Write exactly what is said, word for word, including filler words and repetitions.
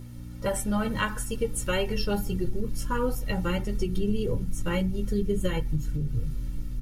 Das neunachsige, zweigeschossige Gutshaus erweiterte Gilly um zwei niedrige Seitenflügel.